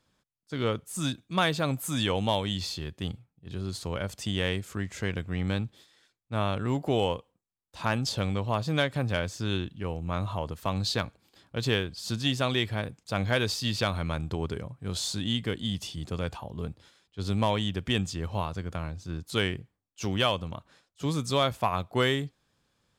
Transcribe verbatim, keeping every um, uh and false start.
这个自迈向自由贸易协定，也就是所谓 F T A Free Trade Agreement。那如果谈成的话，现在看起来是有蛮好的方向，而且实际上列开展开的细项还蛮多的哟，有十一个议题都在讨论，就是贸易的便捷化，这个当然是最主要的嘛。除此之外，法规